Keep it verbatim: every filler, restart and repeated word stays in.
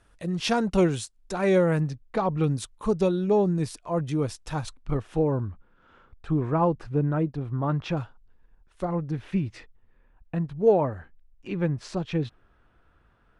Enchanters, dire, and goblins could alone this arduous task perform, to rout the Knight of Mancha, foul defeat, and war, even such as